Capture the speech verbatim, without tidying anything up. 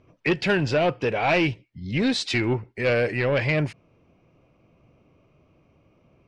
it turns out that I used to, uh, you know, a handful